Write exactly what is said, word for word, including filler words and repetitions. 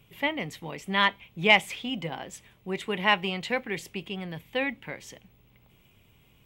defendant's voice, not yes, he does, which would have the interpreter speaking in the third person.